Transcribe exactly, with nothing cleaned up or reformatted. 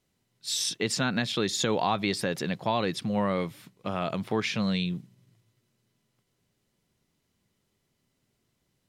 it's not necessarily so obvious that it's inequality. It's more of, uh, unfortunately,